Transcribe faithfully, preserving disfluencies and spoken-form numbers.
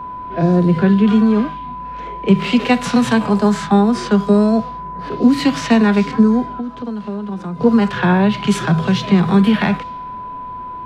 euh, l'école du Lignon. Et puis quatre cent cinquante enfants seront ou sur scène avec nous ou tourneront dans un court-métrage qui sera projeté en direct.